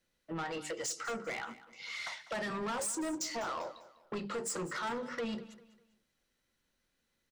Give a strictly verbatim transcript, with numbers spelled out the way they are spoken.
money for this program. But unless and until we put some concrete